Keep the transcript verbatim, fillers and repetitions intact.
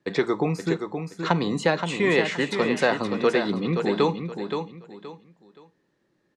这个公司，这个公司，它名下确实存在很多的隐名股东。